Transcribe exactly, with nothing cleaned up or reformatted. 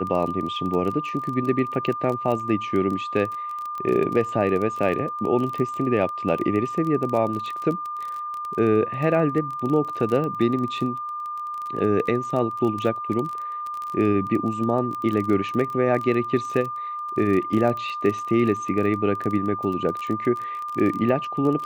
bağımlıymışım bu arada. Çünkü günde bir paketten fazla içiyorum işte e, vesaire vesaire. Ve onun testini de yaptılar. İleri seviyede bağımlı çıktım. E, herhalde bu noktada benim için e, en sağlıklı olacak durum e, bir uzman ile görüşmek veya gerekirse e, ilaç desteğiyle sigarayı bırakabilmek olacak. Çünkü e, ilaç kullanıp